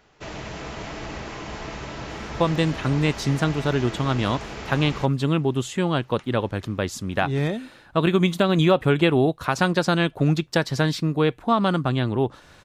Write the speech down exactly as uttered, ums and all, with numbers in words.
포함된 당내 진상조사를 요청하며 당의 검증을 모두 수용할 것이라고 밝힌 바 있습니다. 예. 그리고 민주당은 이와 별개로 가상자산을 공직자 재산신고에 포함하는 방향으로